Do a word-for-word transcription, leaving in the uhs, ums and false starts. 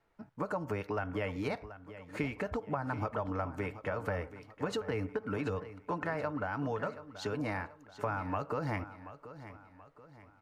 với công việc làm giày dép. Khi kết thúc ba năm hợp đồng làm việc trở về, với số tiền tích lũy được, con trai ông đã mua đất, sửa nhà và mở cửa hàng.